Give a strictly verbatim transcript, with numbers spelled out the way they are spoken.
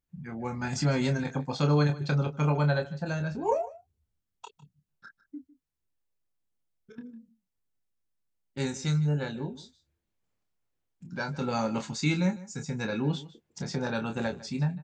Yo, weón, más encima viviendo en el campo solo, weón, escuchando a los perros, weón, a la chucha la de la... Enciende la luz, levanto lo- los fusibles, se enciende la luz, se enciende la luz de la cocina,